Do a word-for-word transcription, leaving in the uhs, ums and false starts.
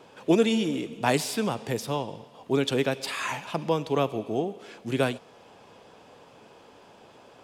오늘 이 말씀 앞에서 오늘 저희가 잘 한번 돌아보고 우리가